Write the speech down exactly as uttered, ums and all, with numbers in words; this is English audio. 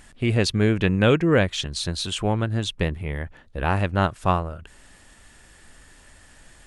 He has moved in no direction since this woman has been here that I have not followed.